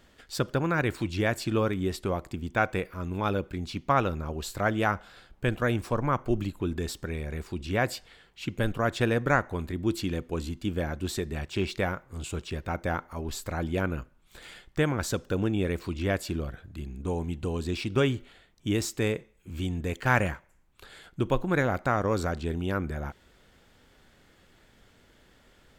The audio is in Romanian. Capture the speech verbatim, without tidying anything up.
Săptămâna Refugiaților este o activitate anuală principală în Australia pentru a informa publicul despre refugiați și pentru a celebra contribuțiile pozitive aduse de aceștia în societatea australiană. Tema Săptămânii Refugiaților din două mii douăzeci și doi este vindecarea. După cum relata Roza Germian de la